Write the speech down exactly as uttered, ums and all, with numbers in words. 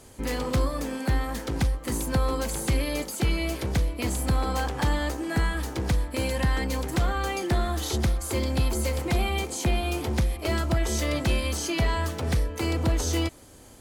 Луна, ты снова в сети, я снова одна, и ранил твой нож сильней всех мечей. Я больше ничья, ты больше...